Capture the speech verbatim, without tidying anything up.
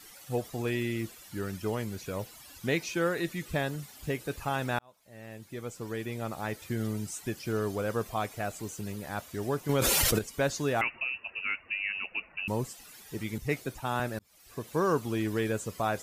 hopefully you're enjoying the show. Make sure, if you can, take the time out and give us a rating on iTunes, Stitcher, whatever podcast listening app you're working with, but especially most, if you can take the time and preferably rate us a five